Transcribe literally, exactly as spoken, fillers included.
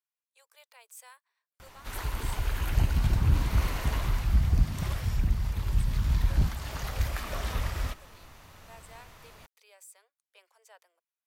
इउक्रेटाइड्सआ गोबां राजा डेमेट्रियासजों बेंखनजादोंमोन।